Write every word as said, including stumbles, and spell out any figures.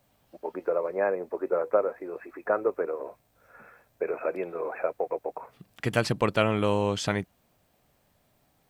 un poquito a la mañana y un poquito a la tarde, así dosificando, pero, pero saliendo ya poco a poco. ¿Qué tal se portaron los sanitarios?